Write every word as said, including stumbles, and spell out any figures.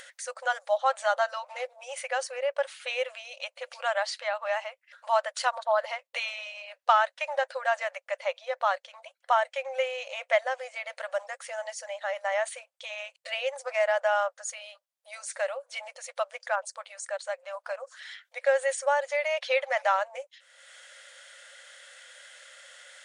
ਸੁੱਖ ਨਾਲ ਬਹੁਤ ਜ਼ਿਆਦਾ ਲੋਕ ਨੇ। ਮੀਂਹ ਸੀਗਾ ਸਵੇਰੇ ਪਰ ਫੇਰ ਵੀ ਇੱਥੇ ਪੂਰਾ ਰਸ਼ ਪਿਆ ਹੋਇਆ ਹੈ। ਬਹੁਤ ਅੱਛਾ ਮਾਹੌਲ ਹੈ ਤੇ ਪਾਰਕਿੰਗ ਦਾ ਥੋੜਾ ਜਿਹਾ ਦਿੱਕਤ ਹੈਗੀ ਹੈ। ਪਾਰਕਿੰਗ ਦੀ ਪਾਰਕਿੰਗ ਲਈ ਇਹ ਪਹਿਲਾਂ ਵੀ ਜਿਹੜੇ ਪ੍ਰਬੰਧਕ ਸੀ ਉਹਨਾਂ ਨੇ ਸੁਨੇਹਾ ਲਾਇਆ ਸੀ ਕਿ ਟ੍ਰੇਨਸ ਵਗੈਰਾ ਦਾ ਤੁਸੀਂ ਯੂਜ਼ ਕਰੋ, ਜਿੰਨੀ ਤੁਸੀਂ ਪਬਲਿਕ ਟਰਾਂਸਪੋਰਟ ਯੂਜ਼ ਕਰ ਸਕਦੇ ਹੋ ਕਰੋ, ਬਿਕੋਜ਼ ਇਸ ਵਾਰ ਜਿਹੜੇ ਖੇਡ ਮੈਦਾਨ ਨੇ